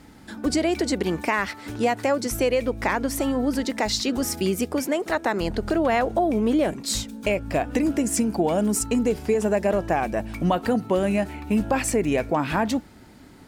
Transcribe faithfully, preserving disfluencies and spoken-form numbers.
O direito de brincar e até o de ser educado sem o uso de castigos físicos nem tratamento cruel ou humilhante. ECA, trinta e cinco anos em defesa da garotada. Uma campanha em parceria com a Rádio